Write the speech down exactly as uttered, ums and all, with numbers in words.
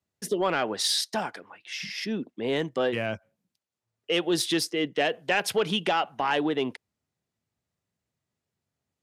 is the one I was stuck. I'm like, shoot, man. But yeah, it was just it, that that's what he got by with in